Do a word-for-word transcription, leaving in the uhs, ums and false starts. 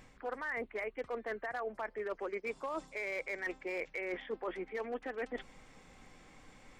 forma en que hay que contentar a un partido político eh, en el que eh, su posición muchas veces